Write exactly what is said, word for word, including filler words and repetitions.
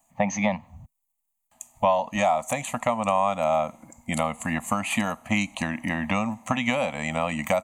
Thanks again. Well, yeah, thanks for coming on. Uh, you know, for your first year of Peak, you're you're doing pretty good. You know, you got